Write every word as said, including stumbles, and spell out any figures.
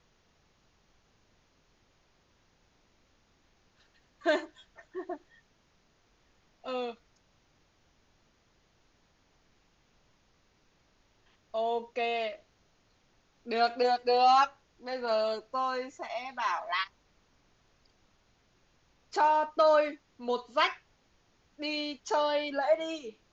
Ừ. Ok. Được, được, được. Bây giờ tôi sẽ bảo là cho tôi một rách đi chơi lễ đi.